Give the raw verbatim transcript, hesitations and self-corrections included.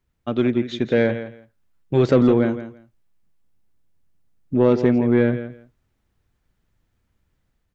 माधुरी दीक्षित है, वो सब लोग हैं। बहुत सही मूवी है।